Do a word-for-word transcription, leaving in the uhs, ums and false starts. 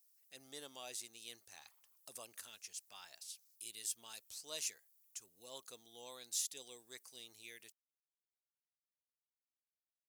and minimizing the impact of unconscious bias. It is my pleasure to welcome Lauren Stiller Rickling here to